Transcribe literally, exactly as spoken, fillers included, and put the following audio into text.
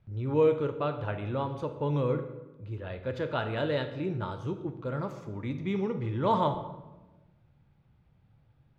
निवळ करपाक धाडिल्लो आमचो पंगड गिरायकाच्या कार्यालयांतलीं नाजूक उपकरणां फोडीत बी म्हूण भिल्लों हांव.